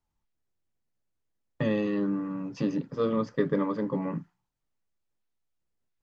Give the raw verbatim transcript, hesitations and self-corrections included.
Em, sí, sí, esos son los que tenemos en común.